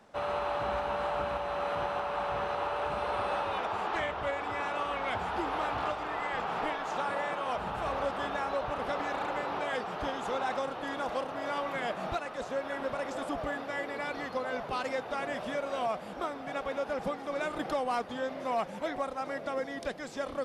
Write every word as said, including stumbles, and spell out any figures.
Le pelearon Guzmán Rodríguez, el zaguero, fabricado por Javier Méndez, que hizo la cortina formidable para que se eleve, para que se suspenda en el área, y con el parietano izquierdo mande la pelota al fondo del arco, batiendo el guardameta Benítez, que se arrojó